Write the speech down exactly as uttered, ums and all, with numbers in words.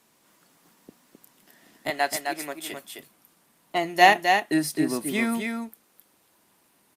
And that's, and that's pretty much it. it. And that, and that is the review, review